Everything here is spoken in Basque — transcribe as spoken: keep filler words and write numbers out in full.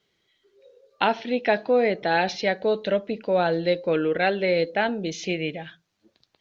Afrikako eta Asiako tropiko aldeko lurraldeetan bizi dira.